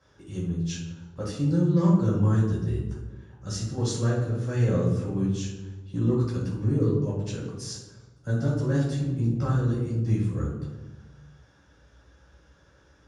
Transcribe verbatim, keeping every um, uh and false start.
image, but he no longer minded it, as it was like a veil through which he looked at real objects, and that left him entirely indifferent.